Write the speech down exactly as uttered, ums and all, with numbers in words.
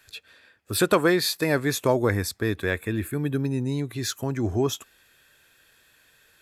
Você talvez tenha visto algo a respeito, é aquele filme do menininho que esconde o rosto